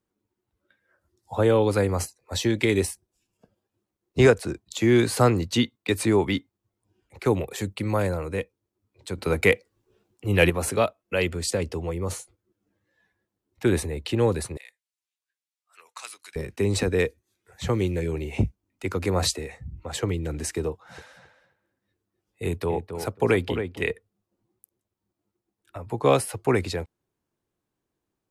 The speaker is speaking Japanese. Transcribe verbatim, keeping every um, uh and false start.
おはようございます。マシュウケイです。にがつじゅうさんにち月曜日。今日も出勤前なので、ちょっとだけになりますが、ライブしたいと思います。とですね、昨日ですね、あの家族で電車で庶民のように出かけまして、まあ庶民なんですけど、えっと、えーと札幌駅行って、あ、僕は札幌駅じゃなくて、